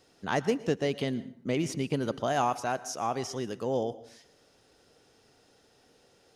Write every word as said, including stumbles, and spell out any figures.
And I think that they can maybe sneak into the playoffs. That's obviously the goal.